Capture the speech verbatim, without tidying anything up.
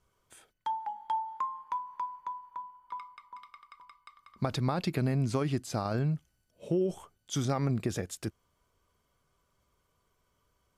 Mathematiker nennen solche Zahlen hoch zusammengesetzte